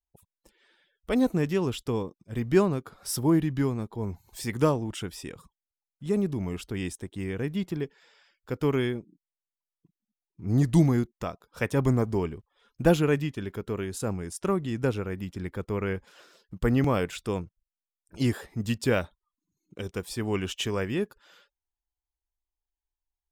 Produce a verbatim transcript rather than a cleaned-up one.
Понятное дело, что ребенок, свой ребенок, он всегда лучше всех. Я не думаю, что есть такие родители, которые не думают так, хотя бы на долю. Даже родители, которые самые строгие, даже родители, которые понимают, что их дитя — это всего лишь человек,